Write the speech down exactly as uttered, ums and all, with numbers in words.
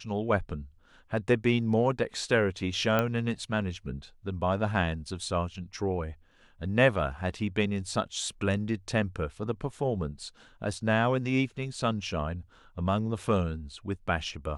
weapon, had there been more dexterity shown in its management than by the hands of Sergeant Troy, and never had he been in such splendid temper for the performance as now in the evening sunshine among the ferns with Bathsheba.